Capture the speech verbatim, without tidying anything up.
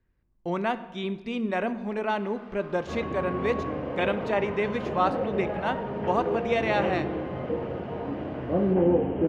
ਉਹਨਾਂ ਕੀਮਤੀ ਨਰਮ ਹੁਨਰਾਂ ਨੂੰ ਪ੍ਰਦਰਸ਼ਿਤ ਕਰਨ ਵਿੱਚ ਕਰਮਚਾਰੀ ਦੇ ਵਿਸ਼ਵਾਸ ਨੂੰ ਦੇਖਣਾ ਬਹੁਤ ਵਧੀਆ ਰਿਹਾ ਹੈ।